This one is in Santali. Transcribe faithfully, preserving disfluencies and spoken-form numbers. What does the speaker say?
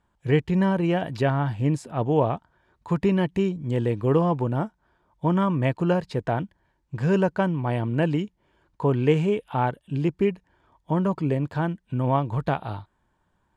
ᱨᱮᱴᱤᱱᱟ ᱨᱮᱭᱟᱜ ᱡᱟᱦᱟᱸ ᱦᱤᱸᱥ ᱟᱵᱚᱣᱟᱜ ᱠᱷᱩᱸᱴᱤᱱᱟᱹᱴᱤ ᱧᱮᱞᱮ ᱜᱚᱲᱚ ᱟᱵᱚᱱᱟ, ᱚᱱᱟ ᱢᱮᱠᱩᱞᱟᱨ ᱪᱮᱛᱟᱱ ᱜᱷᱟᱹᱞ ᱟᱠᱟᱱ ᱢᱟᱭᱟᱢ ᱱᱟᱹᱞᱤ ᱠᱚ ᱞᱮᱦᱮ ᱟᱨ ᱞᱤᱯᱤᱰ ᱚᱰᱳᱠ ᱞᱮᱱᱠᱷᱟᱱ ᱱᱚᱣᱟ ᱜᱷᱚᱴᱟᱜᱼᱟ ᱾